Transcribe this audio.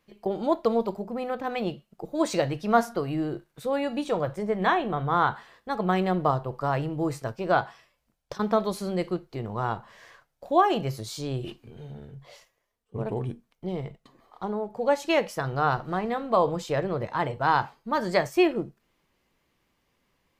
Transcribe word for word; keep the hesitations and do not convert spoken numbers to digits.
こうもっともっと国民のために奉仕ができますというそういうビジョンが全然ないままなんかマイナンバーとかインボイスだけが淡々と進んでいくっていうのが怖いですし、うん、その通りね、あの古賀茂明さんがマイナンバーをもしやるのであればまずじゃあ政府